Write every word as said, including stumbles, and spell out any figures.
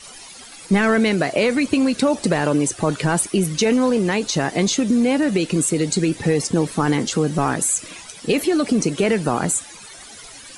Now remember, everything we talked about on this podcast is general in nature and should never be considered to be personal financial advice. If you're looking to get advice,